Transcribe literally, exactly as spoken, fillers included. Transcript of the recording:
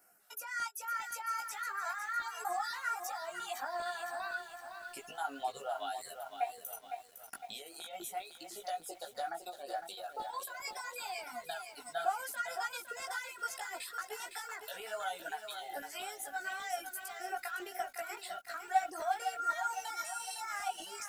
कितना मधुर आवाज है। ये ये इसी टाइम से गाना क्यों नहीं गाती यार? बहुत सारे गाने बहुत सारे गाने इतने गाने कुछ गाने अभी एक गाना रील बनाती है, रील्स बना चैनल में काम भी करते हैं। हमरे ढोली